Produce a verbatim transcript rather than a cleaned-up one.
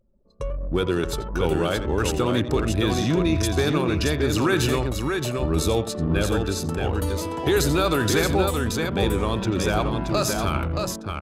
Whether it's a co-write or Stoney putting his unique spin on a Jenkins original, results never disappoint. Here's another example, made it onto his album, Us Time.